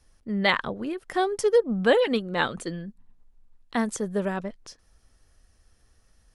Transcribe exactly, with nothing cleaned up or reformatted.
"Now we have come to the Burning Mountain," answered the rabbit.